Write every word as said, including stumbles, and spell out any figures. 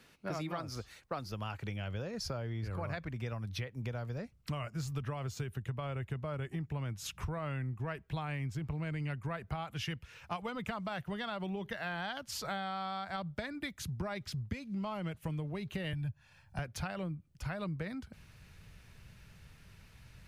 Because oh, he nice. runs, runs the marketing over there, so he's yeah, quite right. happy to get on a jet and get over there. All right, this is the driver's seat for Kubota. Kubota implements Krone, Great Plains, implementing a great partnership. Uh, when we come back, we're going to have a look at uh, our Bendix Brakes big moment from the weekend at Tailem, Tailem Bend.